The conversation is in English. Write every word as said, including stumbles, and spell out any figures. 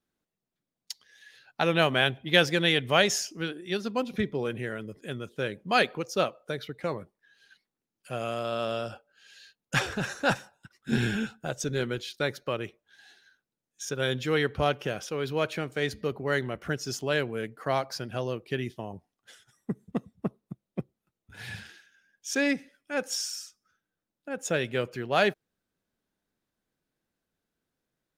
I don't know, man. You guys got any advice? There's a bunch of people in here in the in the thing. Mike, what's up? Thanks for coming. Uh, that's an image. Thanks, buddy. He said, I enjoy your podcast. Always watch you on Facebook wearing my Princess Leia wig, Crocs, and Hello Kitty thong. See, that's that's how you go through life.